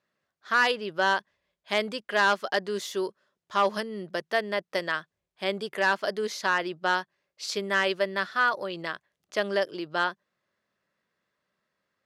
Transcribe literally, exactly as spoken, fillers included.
ꯍꯥꯏꯔꯤꯕ ꯍꯦꯟꯗꯤꯀ꯭ꯔꯥꯐ ꯑꯗꯨꯁꯨ ꯐꯥꯎꯍꯟꯕꯇ ꯅꯠꯇꯅ ꯍꯦꯟꯗꯤꯀ꯭ꯔꯥꯐ ꯑꯗꯨ ꯁꯥꯔꯤꯕ ꯁꯤꯟꯅꯥꯏꯕ ꯅꯍꯥ ꯑꯣꯏꯅ ꯆꯪꯂꯛꯂꯤꯕ